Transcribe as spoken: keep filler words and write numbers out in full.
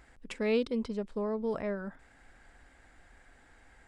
betrayed into deplorable error.